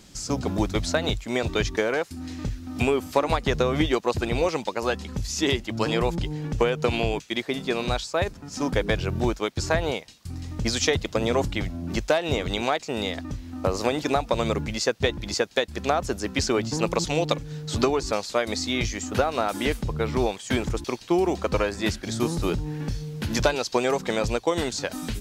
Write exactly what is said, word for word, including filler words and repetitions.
Ссылка будет в описании, тюмен точка эр эф. Мы в формате этого видео просто не можем показать их все эти планировки, поэтому переходите на наш сайт, ссылка опять же будет в описании. Изучайте планировки детальнее, внимательнее. Звоните нам по номеру пятьдесят пять пятьдесят пять пятнадцать, записывайтесь на просмотр. С удовольствием с вами съезжу сюда на объект, покажу вам всю инфраструктуру, которая здесь присутствует. Детально с планировками ознакомимся.